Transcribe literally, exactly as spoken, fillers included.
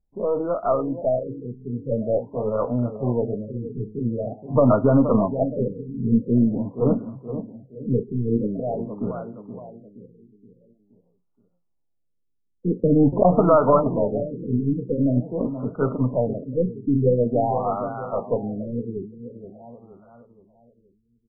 Solo ahorita estoy escribiendo sobre un estudio de neurociencia. Bueno, yo no tomo parte de inteligencia, le estoy en mi caso lo hago en todo, independientemente, creo que me cae la vez y luego ya terminé de